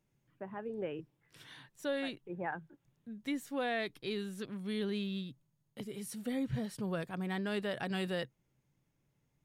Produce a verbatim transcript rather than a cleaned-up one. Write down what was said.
for having me. So yeah, this work is really, it's very personal work. I mean, I know that I know that